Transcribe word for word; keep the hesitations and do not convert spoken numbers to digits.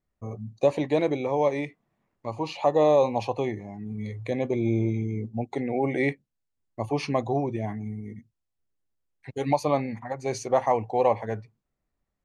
ده في الجانب اللي هو ايه، ما فيهوش حاجة نشاطية، يعني الجانب ال- ممكن نقول ايه، ما فيهوش مجهود يعني، غير مثلا حاجات زي السباحة والكورة والحاجات دي.